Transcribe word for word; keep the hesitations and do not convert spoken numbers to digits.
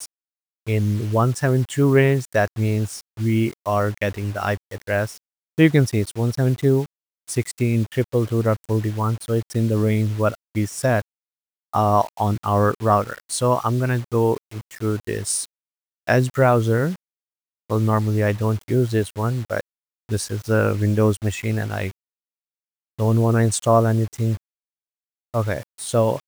in one seventy-two range. That means we are getting the I P address. So you can see it's one seventy-two dot sixteen dot two two two dot forty-one. So it's in the range what we set uh, on our router. So I'm gonna go into this Edge browser. Well, normally I don't use this one, but this is a Windows machine and I don't want to install anything. Okay, so